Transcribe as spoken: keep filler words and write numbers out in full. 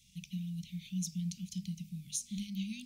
like that with her husband after the divorce. Then her